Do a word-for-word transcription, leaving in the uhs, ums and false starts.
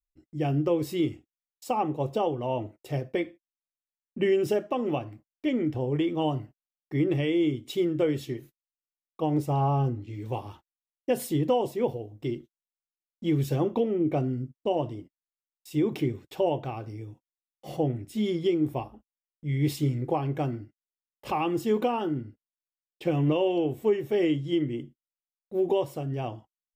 引導師、三個洲廊、赤壁、亂石崩雲、驚濤裂岸，捲起千堆雪，江山如畫，一時多少豪傑，遙想公近多年，小喬初嫁了，紅枝英發，羽扇綸巾，談笑間，檣櫓灰飛煙滅，故國神遊，